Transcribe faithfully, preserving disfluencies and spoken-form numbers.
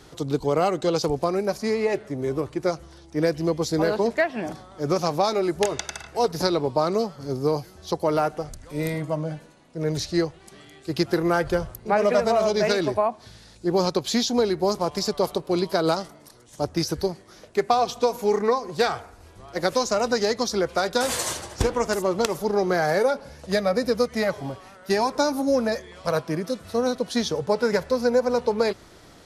Το ντεκοράρω κιόλας από πάνω είναι αυτή η έτοιμη. Εδώ, κοίτα την έτοιμη όπως την έχω. Εδώ θα βάλω λοιπόν ό,τι θέλω από πάνω. Εδώ σοκολάτα, είπαμε, την ενισχύω και κυτρινάκια. Λοιπόν, ο καθένας ό,τι θέλει. Λοιπόν, θα το ψήσουμε λοιπόν, πατήστε το αυτό πολύ καλά. Πατήστε το. Και πάω στο φούρνο για εκατόν σαράντα για είκοσι λεπτάκια σε προθερμασμένο φούρνο με αέρα για να δείτε εδώ τι έχουμε. Και όταν βγούνε, παρατηρείτε ότι τώρα θα το ψήσω. Οπότε γι' αυτό δεν έβαλα το μέλι.